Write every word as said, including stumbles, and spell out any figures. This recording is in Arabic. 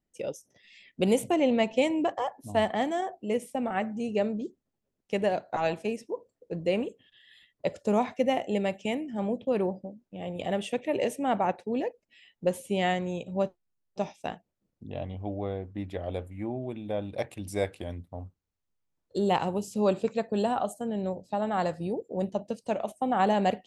اصلا. بالنسبه للمكان بقى، اه فانا لسه معدي جنبي كده على الفيسبوك قدامي اقتراح كده لمكان هموت واروحه. يعني انا مش فاكره الاسم، هبعتهولك، بس يعني هو تحفه. يعني هو بيجي على فيو ولا الأكل زاكي عندهم؟ لا بص، هو الفكره كلها اصلا انه فعلا على فيو، وانت بتفطر اصلا على مركب